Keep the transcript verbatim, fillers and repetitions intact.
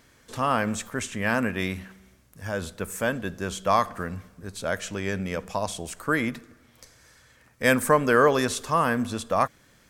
Times Christianity has defended this doctrine. It's actually in the Apostles' Creed. And from the earliest times, this doctrine